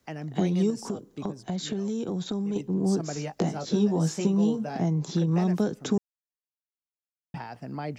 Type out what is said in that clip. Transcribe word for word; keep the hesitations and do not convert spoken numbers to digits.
And you could actually also make words that he was singing and he mumbled too. And my